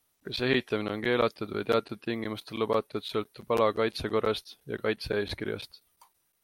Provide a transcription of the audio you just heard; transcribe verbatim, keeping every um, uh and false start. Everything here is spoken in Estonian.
Kas ehitamine on keelatud või teatud tingimustel lubatud, sõltub ala kaitsekorrast ja kaitse-eeskirjast.